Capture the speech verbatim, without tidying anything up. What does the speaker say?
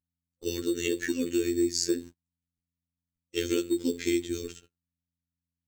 Orada ne yapıyordu öyleyse? Evren bu kopya ediyordu.